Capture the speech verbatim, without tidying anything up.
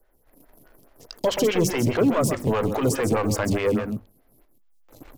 ஆஸ்திரேலிய செய்திகள் வாசிப்பவர் குலசேகரம் சஞ்சயன்.